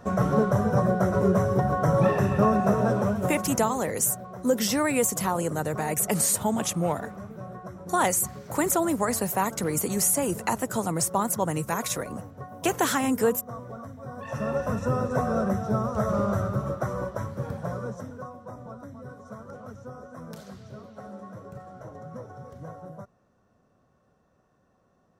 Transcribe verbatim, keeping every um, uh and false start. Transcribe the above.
fifty dollars. Luxurious Italian leather bags, and so much more. Plus, Quince only works with factories that use safe, ethical, and responsible manufacturing. Get the high-end goods.